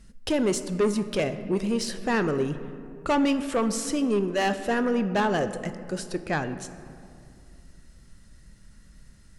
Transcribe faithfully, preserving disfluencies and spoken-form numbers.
Chemist Bezuquet with his family, coming from singing their family ballad at Costecalde.